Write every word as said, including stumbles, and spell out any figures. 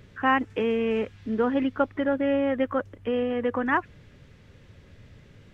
Han, eh, dos helicópteros de, de, eh, de CONAF